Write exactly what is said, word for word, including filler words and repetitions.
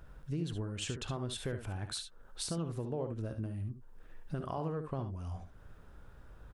These were Sir Thomas Fairfax, son of the lord of that name, and Oliver Cromwell.